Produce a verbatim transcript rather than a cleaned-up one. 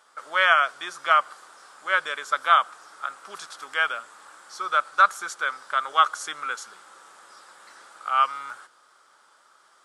where this gap, where there is a gap, and put it together so that that system can work seamlessly. Um,